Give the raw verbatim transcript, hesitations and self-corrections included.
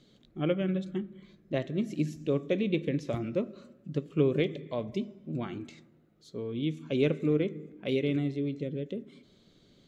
All of you understand? That means it totally depends on the the flow rate of the wind. So if higher flow rate, higher energy will generate,